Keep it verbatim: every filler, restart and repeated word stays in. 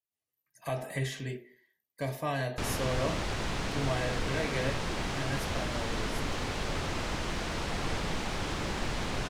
Add Ashley Kafaya Tesoro to my reggae and Espanol list.